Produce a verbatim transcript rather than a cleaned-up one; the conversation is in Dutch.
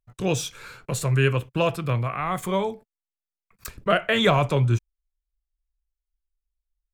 Tros was dan weer wat platter dan de Avro. Maar, en je had dan dus